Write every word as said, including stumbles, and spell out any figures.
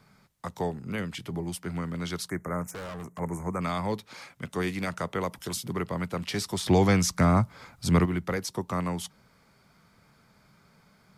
ako, neviem, či to bol úspech mojej manažerskej práce alebo zhoda náhod, ako jediná kapela, pokiaľ si dobre pamätám, československá, sme robili pred Skokanou